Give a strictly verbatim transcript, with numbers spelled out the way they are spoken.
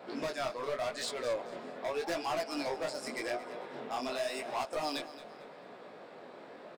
ತುಂಬ ಜನ ದೊಡ್ಡ ದೊಡ್ಡ ಆರ್ಟಿಸ್ಟ್ಗಳು ಅವ್ರ ಜೊತೆ ಮಾಡೋಕ್ಕೆ ನನಗೆ ಅವಕಾಶ ಸಿಕ್ಕಿದೆ. ಆಮೇಲೆ ಈ ಪಾತ್ರ ನನಗೆ